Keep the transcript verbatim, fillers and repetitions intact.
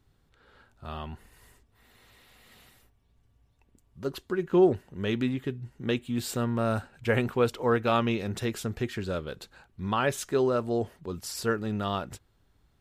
Um, looks pretty cool. Maybe you could make you some uh, Dragon Quest origami and take some pictures of it. My skill level would certainly not